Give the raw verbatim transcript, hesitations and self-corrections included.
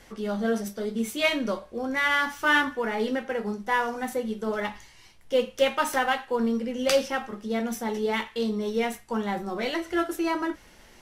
porque yo se los estoy diciendo. Una fan por ahí me preguntaba, una seguidora, que qué pasaba con Ingrid Leija, porque ya no salía en ellas con las novelas, creo que se llama.